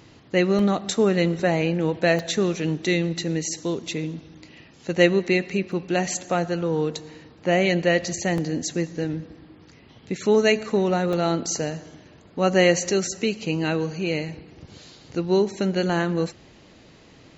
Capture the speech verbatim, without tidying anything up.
They will not toil in vain or bear children doomed to misfortune, for they will be a people blessed by the Lord, they and their descendants with them. Before they call, I will answer. While they are still speaking, I will hear. The wolf and the lamb will